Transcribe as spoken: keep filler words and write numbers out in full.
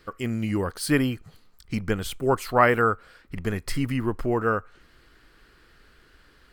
in New York City. He'd been a sports writer. He'd been a T V reporter.